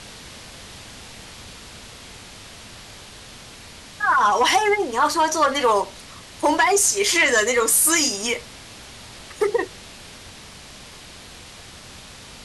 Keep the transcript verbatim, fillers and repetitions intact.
啊，我还以为你要说做那种红白喜事的那种司仪。